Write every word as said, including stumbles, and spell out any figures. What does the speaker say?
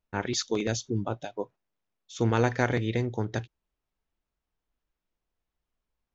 harrizko idazkun bat dago, Zumalakarregiren kontakizuna.